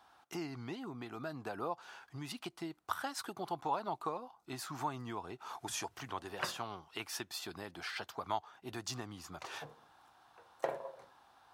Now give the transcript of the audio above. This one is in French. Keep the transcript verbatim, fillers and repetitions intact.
Et aimer aux mélomanes d'alors une musique était presque contemporaine encore et souvent ignorée, au surplus dans des versions exceptionnelles de chatoiement et de dynamisme.